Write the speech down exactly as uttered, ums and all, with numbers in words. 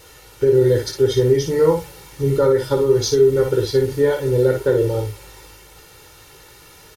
Pero el expresionismo nunca ha dejado de ser una presencia en el arte alemán.